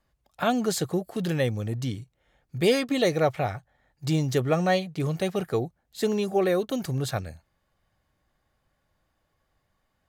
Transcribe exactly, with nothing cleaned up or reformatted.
आं गोसोखौ खुद्रिनाय मोनो दि बे बिलाइग्राफ्रा दिन जोबलांनाय दिहुनथायफोरखौ जोंनि गलायाव दोनथुमनो सानो।